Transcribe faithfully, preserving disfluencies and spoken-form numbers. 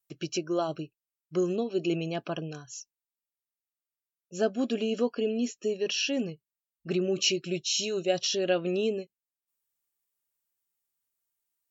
и пятиглавый, был новый для меня Парнас. Забуду ли его кремнистые вершины, гремучие ключи, увядшие равнины?